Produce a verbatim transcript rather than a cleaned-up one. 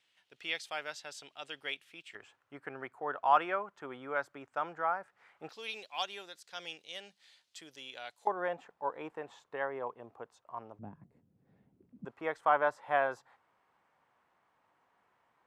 The P X five S has some other great features. You can record audio to a U S B thumb drive, including audio that's coming in to the uh, quarter inch or eighth inch stereo inputs on the back. The P X five S has